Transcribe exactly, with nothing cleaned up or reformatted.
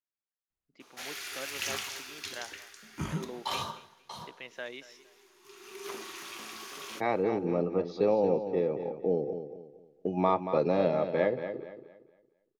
Tipo, muito distante você vai conseguir entrar. É louco, hein? Você pensar isso? Caramba, mano, vai ser um, um, um, um mapa, né, aberto.